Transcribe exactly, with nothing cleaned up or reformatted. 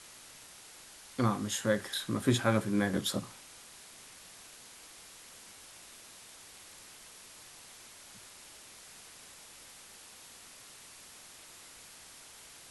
لا مش فاكر، مفيش حاجة في دماغي بصراحة.